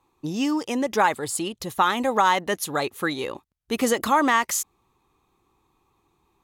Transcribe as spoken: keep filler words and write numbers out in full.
You in the driver's seat to find a ride that's right for you. Because at CarMax...